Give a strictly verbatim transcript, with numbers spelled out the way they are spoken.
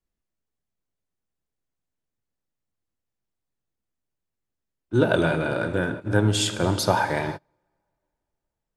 لا لا لا، ده ده مش كلام صح يعني.